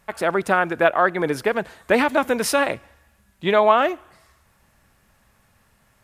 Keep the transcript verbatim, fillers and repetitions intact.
every time that that argument is given, they have nothing to say. Do you know why?